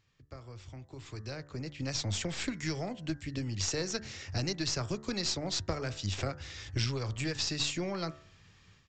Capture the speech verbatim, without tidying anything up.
Par Franco Foda connaît une ascension fulgurante depuis deux mille seize, année de sa reconnaissance par la FIFA. Joueur du F C Sion,